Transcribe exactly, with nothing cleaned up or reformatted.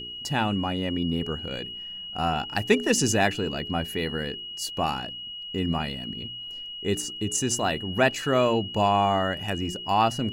Town Miami neighborhood. Uh, I think this is actually like my favorite spot in Miami. It's it's this like retro bar. It has these awesome